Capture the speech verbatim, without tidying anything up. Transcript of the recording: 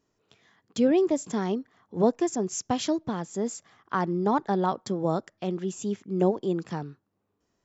During this time, workers on special passes are not allowed to work and receive no income.